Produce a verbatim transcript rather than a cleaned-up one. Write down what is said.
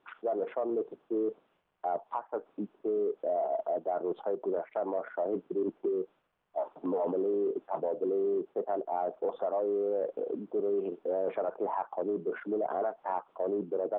যারা স্বর্ণক্ষেত্রে ফাঁসাদ দিচ্ছে দারুল সাইকুল আসামা শহীদ বিরুদ্ধে معامله تبادله ستن از اسرای گروه شبکه حقانی به شمول عنف حقانی برادر